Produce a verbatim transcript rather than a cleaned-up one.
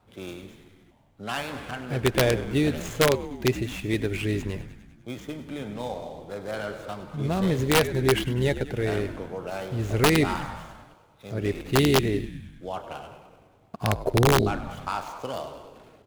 обитает девятьсот тысяч видов жизни. Нам известны лишь некоторые из рыб, рептилий, акул.